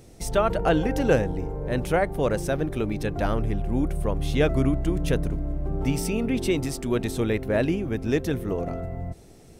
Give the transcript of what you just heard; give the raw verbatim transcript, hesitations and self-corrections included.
Start a little early and track for a seven kilometer downhill route from Siaguru to Chatru. The scenery changes to a desolate valley with little flora.